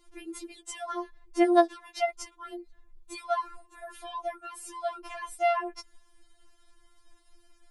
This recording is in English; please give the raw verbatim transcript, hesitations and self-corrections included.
Bring to me Dilla, Dilla the rejected one, Dilla whom her father Russillo cast out.